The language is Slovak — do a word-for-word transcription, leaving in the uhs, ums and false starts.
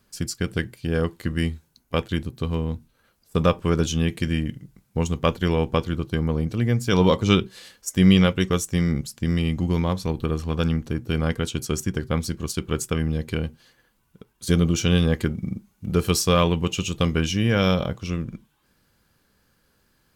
tak je ako keby patrí do toho, sa dá povedať, že niekedy možno patrilo, patrí do tej umelej inteligencie, lebo akože s tými napríklad s, tým, s tými Google Maps, alebo teda s hľadaním tej, tej najkratšej cesty, tak tam si proste predstavím nejaké zjednodušenie, nejaké dé ef es alebo čo, čo tam beží a akože